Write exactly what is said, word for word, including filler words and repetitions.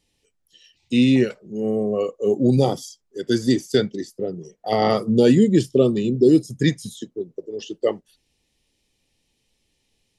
И э, у нас это здесь, в центре страны, а на юге страны им дается тридцать секунд, потому что там